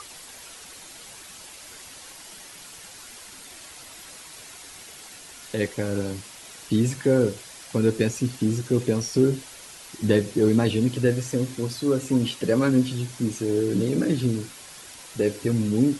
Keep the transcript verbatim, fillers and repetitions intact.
É, cara, física, quando eu penso em física, eu penso, deve, eu imagino que deve ser um curso, assim, extremamente difícil. Eu nem imagino. Deve ter muito